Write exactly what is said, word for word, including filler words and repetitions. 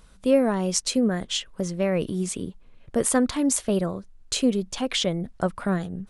Theorize too much was very easy, but sometimes fatal to detection of crime.